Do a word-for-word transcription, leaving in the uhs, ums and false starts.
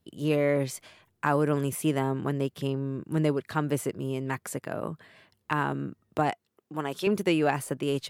years, I would only see them when they came, when they would come visit me in Mexico. Um, but when I came to the U S at the age